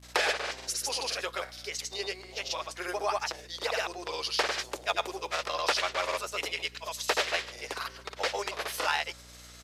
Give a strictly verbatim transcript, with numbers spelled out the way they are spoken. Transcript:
Слушай, как есть, не, не, нечего скрывать. Я буду жить, я буду продолжать бороться с ними, никто все найдет.